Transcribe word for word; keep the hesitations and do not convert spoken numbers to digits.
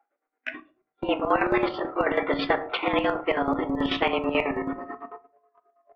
He mortally supported the Septennial Bill in the same year.